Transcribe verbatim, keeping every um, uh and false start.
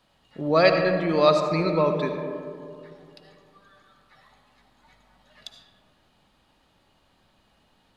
Why didn't you ask Neil about it?